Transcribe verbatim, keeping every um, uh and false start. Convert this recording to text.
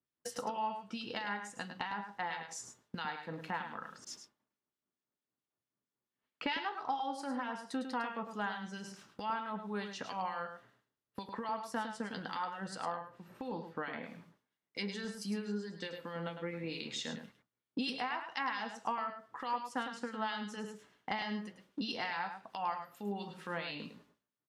of D X and F X Nikon cameras. Canon also has two types of lenses, one of which are for crop sensor and others are for full frame. It just uses a different abbreviation. E F S are crop sensor lenses and E F are full frame.